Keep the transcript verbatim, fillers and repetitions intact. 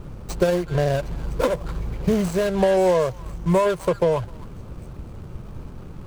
statement. He's in more merciful